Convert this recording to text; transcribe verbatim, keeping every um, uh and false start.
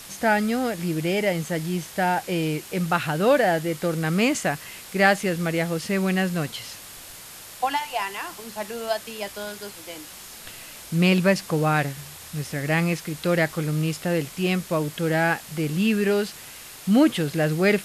Castaño, librera, ensayista, eh, embajadora de Tornamesa. Gracias, María José, buenas noches. Hola, Diana, un saludo a ti y a todos los oyentes. Melba Escobar, nuestra gran escritora, columnista del Tiempo, autora de libros, muchos, Las huérfanas.